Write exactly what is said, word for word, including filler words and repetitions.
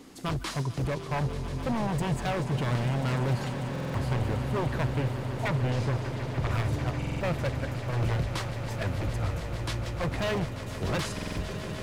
man photography dot com. For more details to join the email list, I'll send you a free copy of the ebook on how to capture perfect exposure every time. Okay, let's